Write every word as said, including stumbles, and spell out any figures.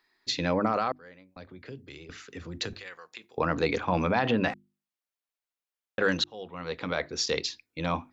You know, we're not operating like we could be if, if we took care of our people whenever they get home. Imagine that veterans hold whenever they come back to the States. You know,